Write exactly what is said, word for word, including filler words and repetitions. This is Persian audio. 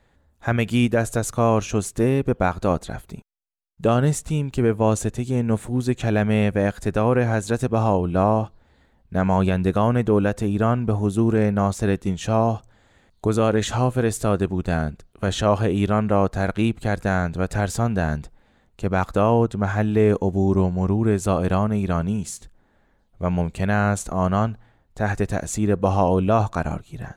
همگی دست از کار شسته به بغداد رفتیم. دانستیم که به واسطه نفوذ کلمه و اقتدار حضرت بهاءالله نمایندگان دولت ایران به حضور ناصرالدین شاه گزارش ها فرستاده بودند و شاه ایران را ترغیب کردند و ترساندند که بغداد محل عبور و مرور زائران ایرانی است و ممکن است آنان تحت تأثیر بهاءالله قرار گیرند.